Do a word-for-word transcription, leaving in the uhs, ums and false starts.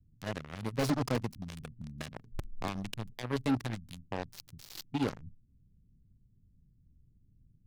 better, and it doesn't look like it's going to get better, um, because everything kind of defaults to steel.